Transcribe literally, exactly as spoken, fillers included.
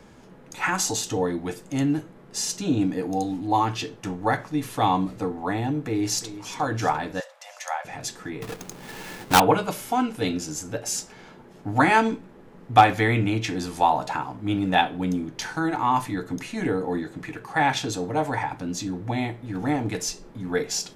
Castle Story within Steam, it will launch it directly from the RAM-based hard drive that DimDrive has created. Now, one of the fun things is this. RAM, by very nature, is volatile, meaning that when you turn off your computer or your computer crashes or whatever happens, your RAM, your RAM gets erased.